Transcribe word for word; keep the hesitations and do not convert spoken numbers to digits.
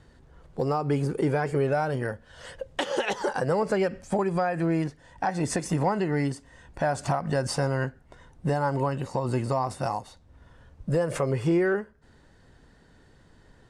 will now be evacuated out of here. And then once I get forty-five degrees, actually sixty-one degrees past top dead center, then I'm going to close the exhaust valves. Then from here